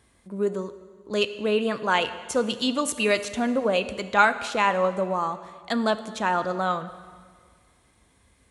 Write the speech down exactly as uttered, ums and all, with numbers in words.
grew the radiant light, till the evil spirits turned away to the dark shadow of the wall and left the child alone.